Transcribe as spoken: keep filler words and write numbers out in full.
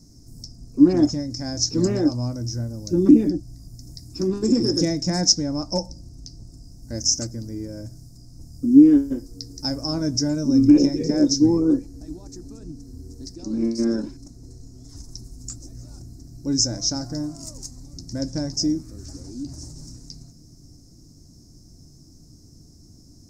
Come here. You can't catch me. Come I'm, I'm on adrenaline. Come here. Come here. You can't catch me. I'm on. Oh. I got stuck in the. Uh... Come here. I'm on adrenaline. You can't catch me. Hey, watch your footing. Let's go. Come here. What is that? Shotgun? Med pack two?